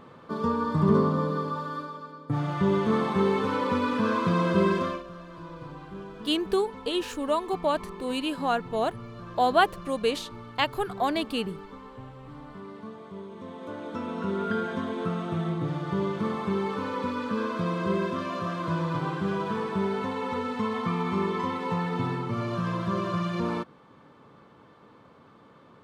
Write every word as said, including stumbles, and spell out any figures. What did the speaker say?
কিন্তু এই সুড়ঙ্গ পথ তৈরি হওয়ার পর অবাধ প্রবেশ এখন অনেকেরই।